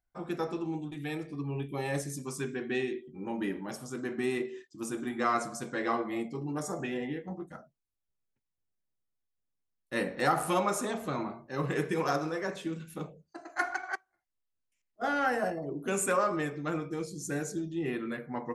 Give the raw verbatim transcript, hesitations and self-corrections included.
porque tá todo mundo lhe vendo, todo mundo lhe conhece. Se você beber, não bebo, mas se você beber, se você brigar, se você pegar alguém, todo mundo vai saber. Aí é complicado. É, é a fama sem a fama. É, o- tem um lado negativo da fama. Ai, ai, ai, o cancelamento, mas não tem o sucesso e o dinheiro, né? Como a